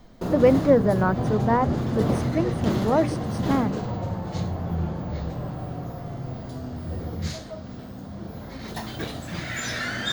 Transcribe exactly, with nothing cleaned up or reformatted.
The winters are not so bad, but the springs are worse to stand.